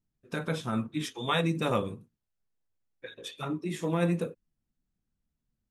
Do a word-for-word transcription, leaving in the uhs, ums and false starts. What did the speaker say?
তো একটা শান্তির সময় দিতে হবে। শান্তির সময় দিতে